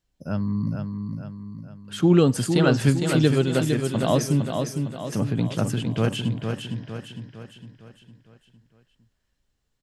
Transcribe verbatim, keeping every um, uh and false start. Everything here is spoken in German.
ähm, ähm, Schule und System. Schule also für System, viele also würde das jetzt von außen, von außen, von außen, von außen für den klassischen Deutschen, Deutschen, Deutschen, Deutschen, Deutschen, Deutschen